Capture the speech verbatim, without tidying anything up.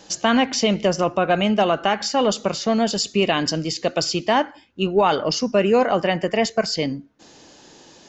Estan exemptes del pagament de la taxa les persones aspirants amb discapacitat igual o superior al trenta-tres per cent.